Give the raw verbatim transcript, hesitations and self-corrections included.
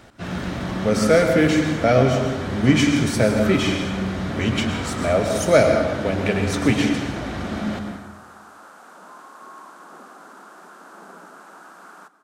When Sailfish Bells wish to sell fish, which smells swell when getting squished.